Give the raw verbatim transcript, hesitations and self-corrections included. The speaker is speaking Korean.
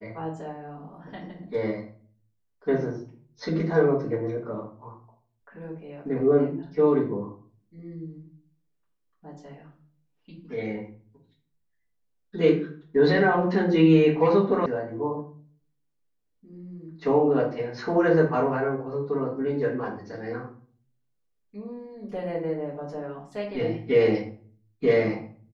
예. 맞아요. 예. 그래서 스키 타는 것도 괜찮을 것 같고. 그러게요. 근데 그건 그때가 겨울이고, 음 맞아요. 예. 근데 요새는 아무튼 저기 고속도로 가지고 음. 좋은 것 같아요. 서울에서 바로 가는 고속도로가 뚫린 지 얼마 안 됐잖아요. 음 네네네네. 맞아요. 세게 예, 예, 예.